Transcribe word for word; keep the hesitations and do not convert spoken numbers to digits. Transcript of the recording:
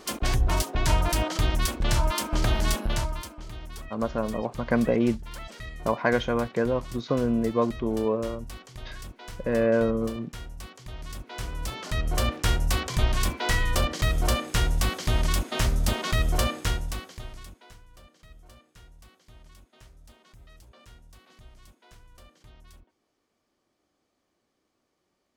مثلا اروح مكان بعيد او حاجة شبه كده، خصوصا اني برضو آه، آه،